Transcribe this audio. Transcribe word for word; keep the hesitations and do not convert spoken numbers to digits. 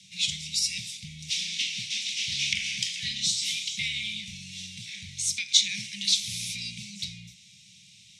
Then just take a spatula and just fold